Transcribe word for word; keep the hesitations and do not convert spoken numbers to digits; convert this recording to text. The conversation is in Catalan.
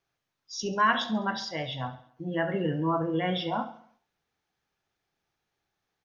Si març no marceja, ni abril no abrileja...